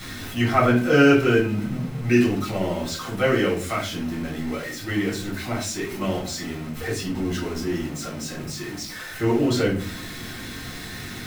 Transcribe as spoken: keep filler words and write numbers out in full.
You have an urban middle class, very old-fashioned in many ways, really a sort of classic Marxian petty bourgeoisie in some senses, who are also